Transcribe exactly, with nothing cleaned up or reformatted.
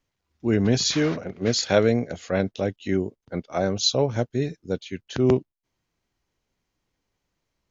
We miss you and miss having a friend like you, and I am so happy that you two